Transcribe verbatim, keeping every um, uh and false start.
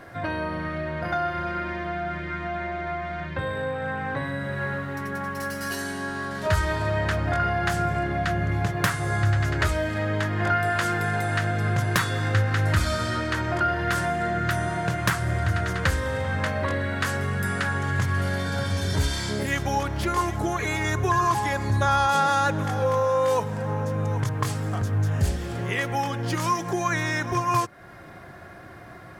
Ibu Chuku Ibu